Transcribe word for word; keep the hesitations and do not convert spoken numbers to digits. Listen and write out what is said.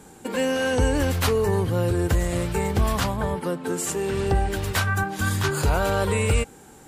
दिल को भर देंगे मोहब्बत से खाली